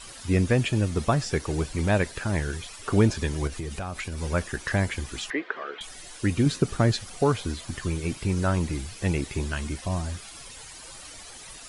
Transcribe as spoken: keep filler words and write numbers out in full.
The invention of the bicycle with pneumatic tires, coincident with the adoption of electric traction for streetcars, reduced the price of horses between eighteen ninety and eighteen ninety-five.